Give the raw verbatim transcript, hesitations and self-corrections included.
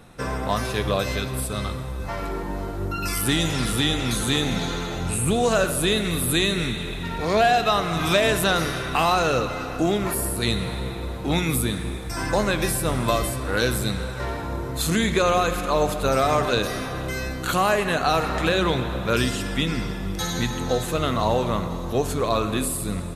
Manche gleiche Zähne. Sinn, Sinn, Sinn, suche Sinn, Sinn, Leben, Wesen, all, Unsinn, Unsinn, ohne Wissen, was Resinn. Früh gereift auf der Erde, keine Erklärung, wer ich bin, mit offenen Augen, wofür all dies sind.